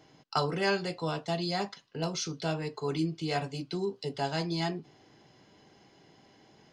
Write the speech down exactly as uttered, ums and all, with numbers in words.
Aurrealdeko atariak lau zutabe korintiar ditu eta gainean